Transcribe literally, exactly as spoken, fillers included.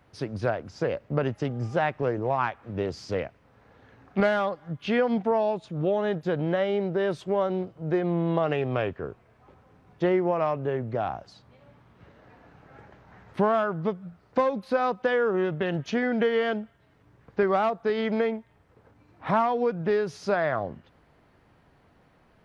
this exact set, but it's exactly like this set. Now, Jim Frost wanted to name this one the Moneymaker. Tell you what I'll do, guys. For our folks out there who have been tuned in throughout the evening, how would this sound?